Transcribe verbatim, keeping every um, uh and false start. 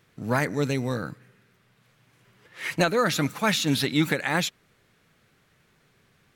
right where they were. Now, there are some questions that you could ask